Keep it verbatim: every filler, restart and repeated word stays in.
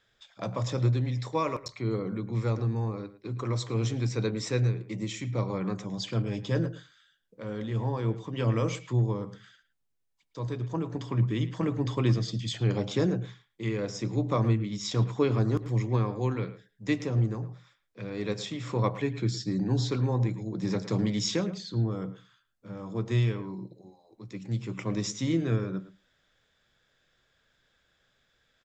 À partir de deux mille trois, lorsque le gouvernement, euh, que- lorsque le régime de Saddam Hussein est déchu par euh, l'intervention américaine, euh, l'Iran est aux premières loges pour euh, tenter de prendre le contrôle du pays, prendre le contrôle des institutions irakiennes, et euh, ces groupes armés miliciens pro-iraniens vont jouer un rôle déterminant. Euh, et là-dessus, il faut rappeler que c'est non seulement des groupes, des acteurs miliciens qui sont euh, euh, rodés aux, aux- aux techniques clandestines, euh,